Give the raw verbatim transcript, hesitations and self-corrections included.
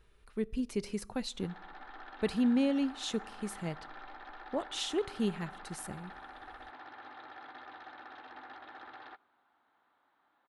repeated his question, but he merely shook his head. What should he have to say?